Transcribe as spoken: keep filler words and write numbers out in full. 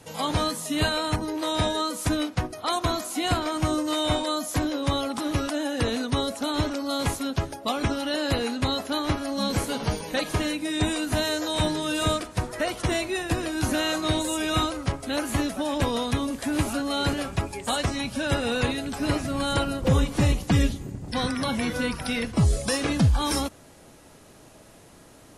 Amasya'nın ovası, Amasya'nın ovası, vardır elma tarlası, vardır elma tarlası. Pek de güzel oluyor, pek de güzel oluyor. Merzifon'un kızları, Hacıköy'ün kızları. Oy tektir, vallahi tektir benim ama